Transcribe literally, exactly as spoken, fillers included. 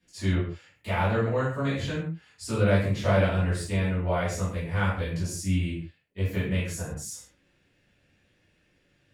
to gather more information so that I can try to understand why something happened to see if it makes sense.